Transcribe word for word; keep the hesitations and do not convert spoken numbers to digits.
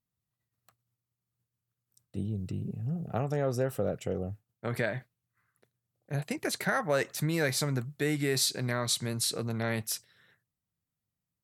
D and D. I don't think I was there for that trailer. Okay. And I think that's kind of like, to me, like some of the biggest announcements of the night.